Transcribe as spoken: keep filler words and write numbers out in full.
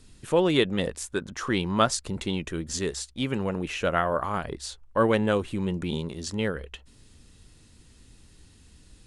He fully admits that the tree must continue to exist even when we shut our eyes, or when no human being is near it.